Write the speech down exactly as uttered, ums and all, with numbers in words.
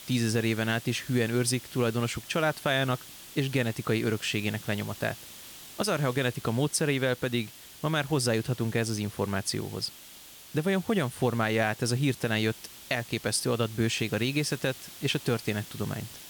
Tízezer éven át is hűen őrzik tulajdonosuk családfájának és genetikai örökségének lenyomatát. Az archeogenetika módszereivel pedig ma már hozzájuthatunk ez az információhoz. De vajon hogyan formálja át ez a hirtelen jött elképesztő adatbőség a régészetet és a történettudományt?